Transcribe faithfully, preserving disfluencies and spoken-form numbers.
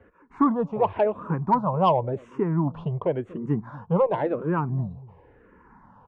书里面其实还有很多种让我们陷入贫困的情境，有没有哪一种是让你